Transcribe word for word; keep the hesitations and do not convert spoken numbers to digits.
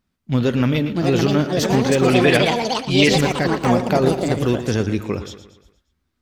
Modernament, a la zona es conrea l'olivera i és mercat comarcal de productes agrícoles.